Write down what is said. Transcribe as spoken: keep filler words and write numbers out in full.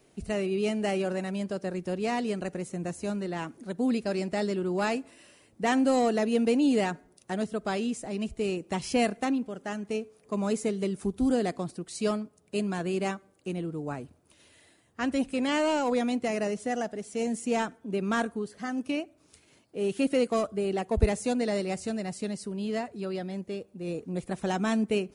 Ministra de Vivienda y Ordenamiento Territorial y en representación de la República Oriental del Uruguay, dando la bienvenida a nuestro país en este taller tan importante como es el del futuro de la construcción en madera en el Uruguay. Antes que nada, obviamente agradecer la presencia de Marcus Hanke, eh, jefe de, co de la cooperación de la Delegación de Naciones Unidas y obviamente de nuestra flamante